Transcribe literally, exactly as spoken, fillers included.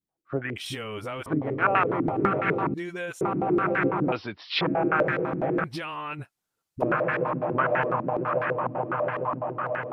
for these shows. I was thinking, oh, maybe I should do this. Unless it's Chad and John.